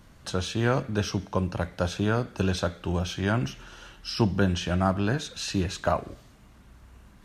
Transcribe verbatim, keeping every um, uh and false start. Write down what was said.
Cessació de subcontractació de les actuacions subvencionables, si escau.